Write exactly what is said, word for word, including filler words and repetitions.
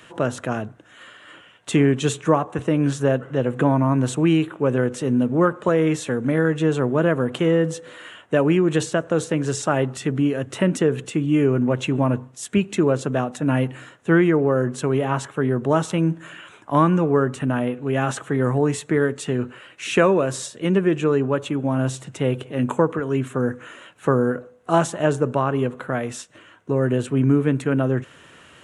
Help us, God, to just drop the things that, that have gone on this week, whether it's in the workplace or marriages or whatever, kids, that we would just set those things aside to be attentive to you and what you want to speak to us about tonight through your word. So we ask for your blessing on the word tonight. We ask for your Holy Spirit to show us individually what you want us to take and corporately for, for us as the body of Christ, Lord, as we move into another